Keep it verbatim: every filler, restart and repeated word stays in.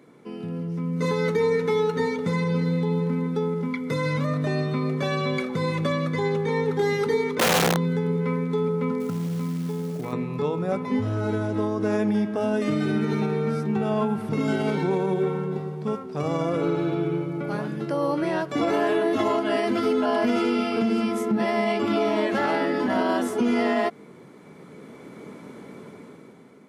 Cuando me acuerdo de mi país, naufrago total. Cuando me acuerdo de mi país, me quiebran las nieves.